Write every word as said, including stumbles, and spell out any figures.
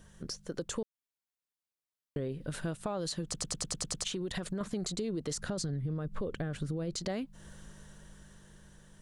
that the tour of her father's hotel, she would have nothing to do with this cousin whom I put out of the way today?